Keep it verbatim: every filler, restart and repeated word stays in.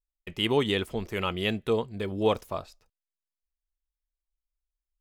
objetivo y el funcionamiento de WordFast.